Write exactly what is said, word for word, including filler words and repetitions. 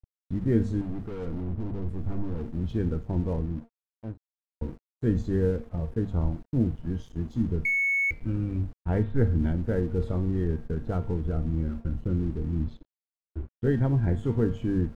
即便是一个年轻公司，他们有无限的创造力，但是这些呃非常物质实际的，嗯，还是很难在一个商业的架构下面很顺利的运行，所以他们还是会去